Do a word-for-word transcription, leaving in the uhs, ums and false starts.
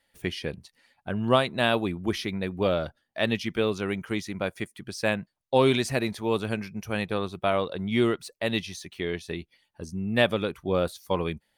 efficient. And right now, we're wishing they were. Energy bills are increasing by fifty percent. Oil is heading towards one hundred twenty dollars a barrel, and Europe's energy security has never looked worse following